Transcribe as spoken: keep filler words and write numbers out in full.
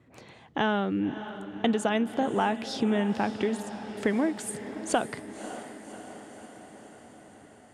Um, and designs that lack human factors frameworks suck.